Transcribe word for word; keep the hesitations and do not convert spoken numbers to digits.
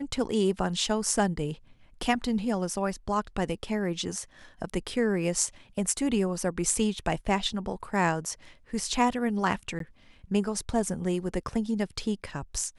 Till eve on show Sunday, Campton Hill is always blocked by the carriages of the curious, and studios are besieged by fashionable crowds whose chatter and laughter mingles pleasantly with the clinking of teacups.